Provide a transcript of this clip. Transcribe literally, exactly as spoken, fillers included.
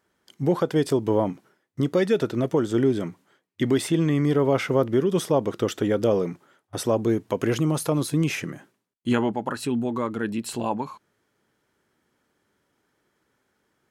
Бог ответил бы вам: не пойдет это на пользу людям, ибо сильные мира вашего отберут у слабых то, что я дал им, а слабые по-прежнему останутся нищими. Я бы попросил Бога оградить слабых.